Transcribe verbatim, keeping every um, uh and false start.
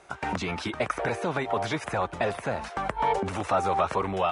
Dzięki ekspresowej odżywce od L C F. Dwufazowa formuła